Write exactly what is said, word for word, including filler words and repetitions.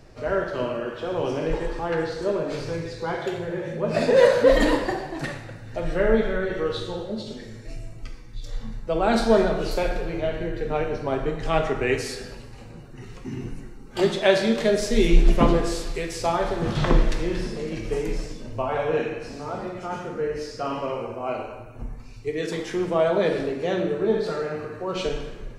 baritone or cello, and then they get higher still, and you say, scratching your head. What's it? A very, very versatile instrument. The last one of the set that we have here tonight is my big contrabass, which, as you can see from its, its size and its shape, is a bass violin. It's not a contrabass, gamba, or violin. It is a true violin, and again, the ribs are in proportion